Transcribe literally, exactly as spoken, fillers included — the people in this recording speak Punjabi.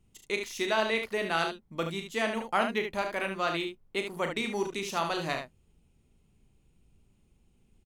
ਇੱਕ ਸ਼ਿਲਾਲੇਖ ਦੇ ਨਾਲ ਬਗੀਚਿਆਂ ਨੂੰ ਅਣਡਿੱਠਾ ਕਰਨ ਵਾਲੀ ਇੱਕ ਵੱਡੀ ਮੂਰਤੀ ਸ਼ਾਮਲ ਹੈ।